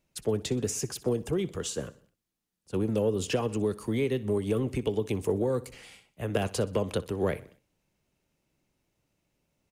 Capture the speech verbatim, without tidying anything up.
six point two to six point three percent. So even though all those jobs were created, more young people looking for work, and that uh, bumped up the rate.